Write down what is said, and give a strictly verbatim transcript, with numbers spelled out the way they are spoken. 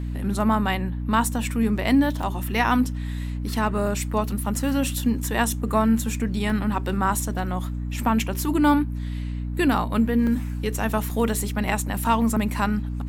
im Sommer mein Masterstudium beendet, auch auf Lehramt. Ich habe Sport und Französisch zu, zuerst begonnen zu studieren und habe im Master dann noch Spanisch dazugenommen. Genau, und bin jetzt einfach froh, dass ich meine ersten Erfahrungen sammeln kann